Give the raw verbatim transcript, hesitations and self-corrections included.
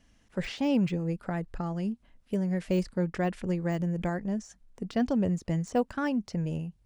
"For shame, Joey!" cried Polly, feeling her face grow dreadfully red in the darkness. "The gentleman's been so kind to me."